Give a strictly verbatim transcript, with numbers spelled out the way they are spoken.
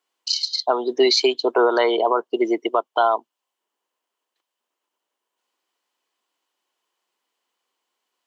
আমি যদি সেই ছোটবেলায় আবার ফিরে যেতে পারতাম।